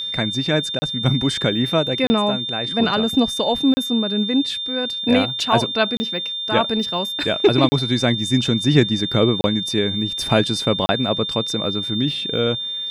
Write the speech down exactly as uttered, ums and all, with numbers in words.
Kein Sicherheitsglas wie beim Burj Khalifa, da genau. geht es dann gleich runter. Wenn alles noch so offen ist und man den Wind spürt. Ja. Nee, ciao, also, da bin ich weg, da ja. bin ich raus. Ja, also man muss natürlich sagen, die sind schon sicher, diese Körbe, wollen jetzt hier nichts Falsches verbreiten, aber trotzdem, also für mich äh,